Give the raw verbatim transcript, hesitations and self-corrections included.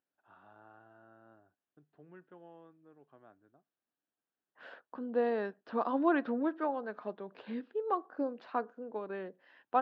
아. 그 동물병원으로 가면 안 되나? 근데 저 아무리 동물병원에 가도 개미만큼 작은 거를 만